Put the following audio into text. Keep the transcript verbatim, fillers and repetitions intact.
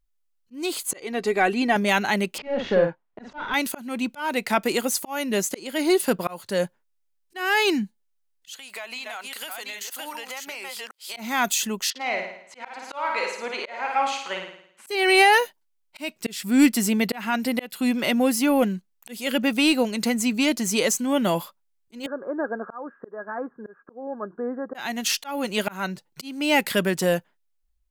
Nichts erinnerte Galina mehr an eine Kirsche. Es war einfach nur die Badekappe ihres Freundes, der ihre Hilfe brauchte. »Nein!« schrie Galina und griff in den Strudel der Milch. Ihr Herz schlug schnell. Sie hatte Sorge, es würde ihr herausspringen. »Cereal?« Hektisch wühlte sie mit der Hand in der trüben Emulsion. Durch ihre Bewegung intensivierte sie es nur noch. In ihrem Inneren rauschte der reißende Strom und bildete einen Stau in ihrer Hand, die mehr kribbelte.